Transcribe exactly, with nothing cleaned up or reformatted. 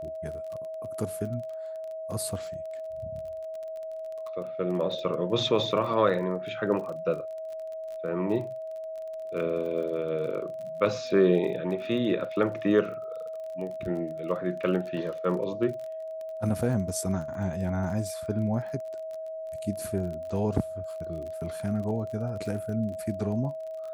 وكده، اكتر فيلم اثر فيك. اكتر فيلم اثر، بص هو الصراحه يعني مفيش حاجه محدده، فاهمني؟ أه بس يعني في افلام كتير ممكن الواحد يتكلم فيها، فاهم قصدي؟ انا فاهم، بس انا ع- يعني انا عايز فيلم واحد. اكيد في دور في في ال- في الخانه جوه كده هتلاقي فيلم فيه دراما